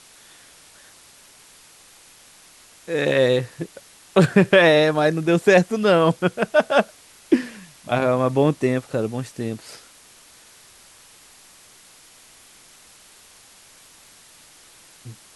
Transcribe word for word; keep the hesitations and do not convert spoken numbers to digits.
É, é, mas não deu certo não. Mas é um bom tempo, cara, bons tempos.